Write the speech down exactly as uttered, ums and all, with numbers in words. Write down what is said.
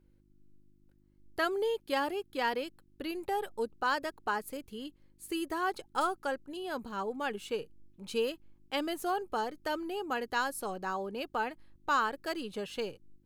તમને ક્યારેક ક્યારેક પ્રિન્ટર ઉત્પાદક પાસેથી સીધા જ અકલ્પનીય ભાવ મળશે જે એમેઝોન પર તમને મળતા સોદાઓને પણ પાર કરી જશે.